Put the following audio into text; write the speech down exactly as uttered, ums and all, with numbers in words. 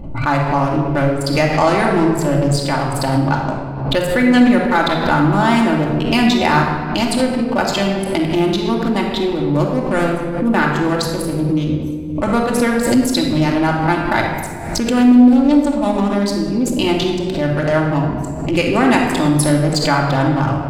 high-quality pros to get all your home service jobs done well. Just bring them your project online or with the Angie app, answer a few questions, and Angie will connect you with local pros who match your specific needs, or book a service instantly at an upfront price. So join the millions of homeowners who use Angie to care for their homes and get your next home service job done well.